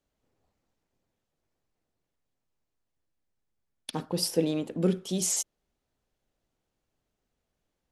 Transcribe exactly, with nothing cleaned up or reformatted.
a questo limite. Bruttissimo.